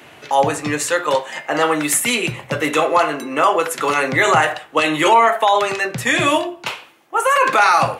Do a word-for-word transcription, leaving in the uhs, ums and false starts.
always in your circle, and then when you see that they don't want to know what's going on in your life when you're following them too, what's that about?